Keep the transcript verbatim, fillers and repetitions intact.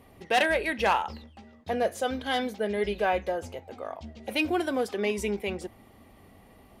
better at your job, and that sometimes the nerdy guy does get the girl. I think one of the most amazing things